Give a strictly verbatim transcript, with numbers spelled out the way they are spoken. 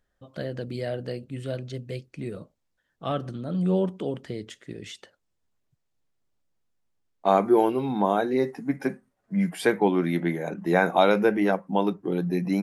ya da bir yerde güzelce bekliyor. Ardından yoğurt ortaya çıkıyor işte. Abi onun maliyeti bir tık yüksek olur gibi geldi. Yani arada bir yapmalık böyle dediğin